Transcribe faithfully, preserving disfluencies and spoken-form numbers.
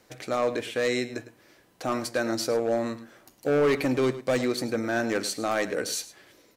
cloud, the shade, tungsten and so on, or you can do it by using the manual sliders.